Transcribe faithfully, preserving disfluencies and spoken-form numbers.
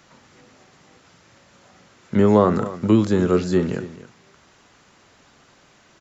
милана был день рождения